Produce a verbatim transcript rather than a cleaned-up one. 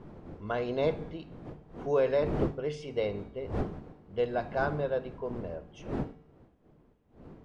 Marinetti fu eletto presidente della Camera di Commercio.